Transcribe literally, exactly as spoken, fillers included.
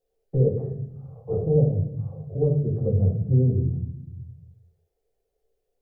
it, home, what's it gonna be?